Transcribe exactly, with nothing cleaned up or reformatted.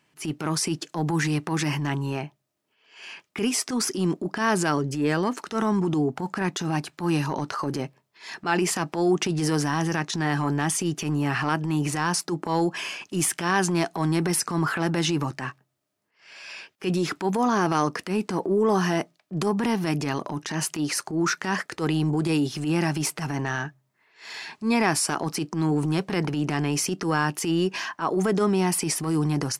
si prosiť o Božie požehnanie. Kristus im ukázal dielo, v ktorom budú pokračovať po jeho odchode. Mali sa poučiť zo zázračného nasýtenia hladných zástupov i z kázne o nebeskom chlebe života. Keď ich povolával k tejto úlohe, dobre vedel o častých skúškach, ktorým bude ich viera vystavená. Neraz sa ocitnú v nepredvídanej situácii a uvedomia si svoju nedostojnosť.